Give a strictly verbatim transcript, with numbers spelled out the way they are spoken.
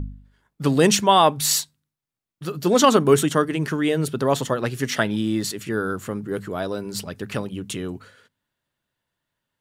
the lynch mobs, the, the lynch mobs are mostly targeting Koreans, but they're also targeting, like if you're Chinese, if you're from Ryukyu Islands, like they're killing you too.